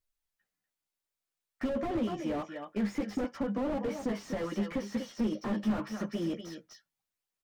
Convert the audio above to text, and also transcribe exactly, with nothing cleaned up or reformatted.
Globaleiddio yw sut mae pobl a busnesau wedi cysylltu ar draws y byd.